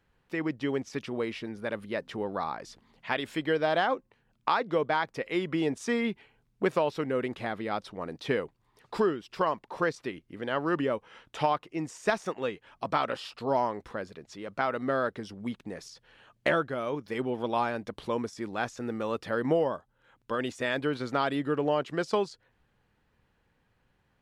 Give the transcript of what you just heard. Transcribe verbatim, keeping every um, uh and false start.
they would do in situations that have yet to arise. How do you figure that out? I'd go back to A, B, and C, with also noting caveats one and two. Cruz, Trump, Christie, even now Rubio, talk incessantly about a strong presidency, about America's weakness. Ergo, they will rely on diplomacy less and the military more. Bernie Sanders is not eager to launch missiles.